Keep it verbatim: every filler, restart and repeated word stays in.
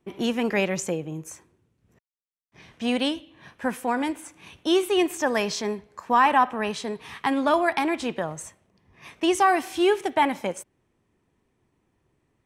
even greater savings. Beauty, performance, easy installation, quiet operation, and lower energy bills. These are a few of the benefits